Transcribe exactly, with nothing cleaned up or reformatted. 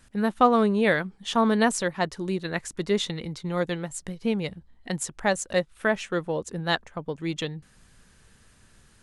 In the following year, Shalmaneser had to lead an expedition into northern Mesopotamia and suppress a fresh revolt in that troubled region.